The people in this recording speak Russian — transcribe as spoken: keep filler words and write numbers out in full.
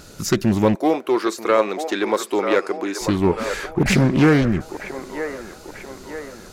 с этим звонком тоже странным, с телемостом якобы из СИЗО. В общем, я и не...